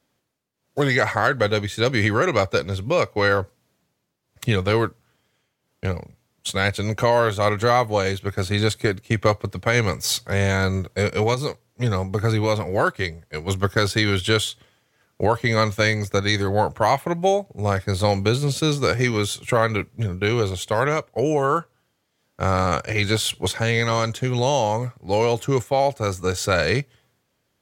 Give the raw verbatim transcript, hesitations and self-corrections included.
when he got hired by W C W, he wrote about that in his book where, you know, they were, you know, snatching the cars out of driveways because he just couldn't keep up with the payments. And it, it wasn't, you know, because he wasn't working. It was because he was just working on things that either weren't profitable, like his own businesses that he was trying to, you know, do as a startup, or, uh, he just was hanging on too long, loyal to a fault, as they say.